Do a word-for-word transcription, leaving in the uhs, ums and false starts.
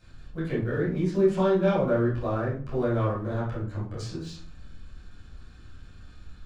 We can very easily find out, I replied, pulling out a map and compasses.